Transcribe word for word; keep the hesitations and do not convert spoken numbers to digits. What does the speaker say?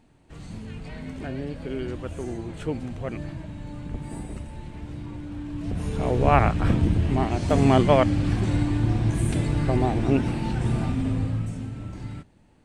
อันนี้คือประตูชุมพลเขาว่ามาต้องมารอดประมาณนั้น